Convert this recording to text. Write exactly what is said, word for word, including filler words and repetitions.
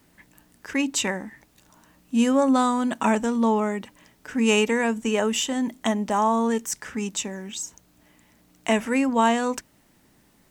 Creature, you alone are the Lord, creator of the ocean and all its creatures. Every wild